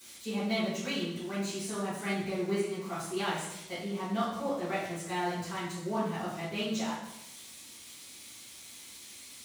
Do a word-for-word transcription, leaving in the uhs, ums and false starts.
She had never dreamed, when she saw her friend go whizzing across the ice, that he had not caught the reckless girl in time to warn her of her danger.